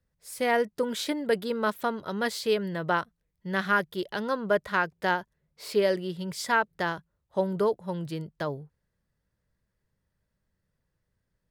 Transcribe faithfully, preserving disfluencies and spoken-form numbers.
ꯁꯦꯜ ꯇꯨꯡꯁꯤꯟꯕꯒꯤ ꯃꯐꯝ ꯑꯃ ꯁꯦꯝꯅꯕ ꯅꯍꯥꯛꯀꯤ ꯑꯉꯝꯕ ꯊꯥꯛꯇ ꯁꯦꯜꯒꯤ ꯍꯤꯡꯁꯥꯞꯇ ꯍꯣꯡꯗꯣꯛ ꯍꯣꯡꯖꯤꯟ ꯇꯧ꯫